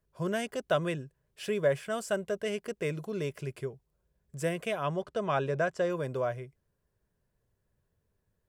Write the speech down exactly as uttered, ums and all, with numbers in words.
हुन हिक तमिल श्री वैष्णव संत ते हिकु तेलुगु लेखु लिख्यो, जंहिं खे आमुक्तमाल्यदा चयो वेंदो आहे।